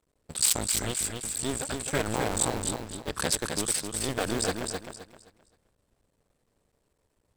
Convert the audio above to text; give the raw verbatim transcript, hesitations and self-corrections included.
cinq juifs vivent actuellement en Zambie et presque tous vivent à Lusaka.